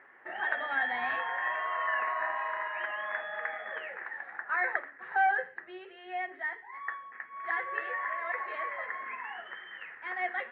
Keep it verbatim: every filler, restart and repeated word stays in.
Incredible, are they? Our host, B D, and Jess, Jessie, there she is. And I'd like